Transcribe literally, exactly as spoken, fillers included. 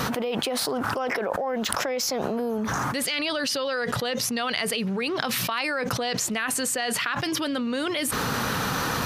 but it just looked like an orange crescent moon. This annular solar eclipse, known as a ring of fire eclipse, NASA says happens when the moon is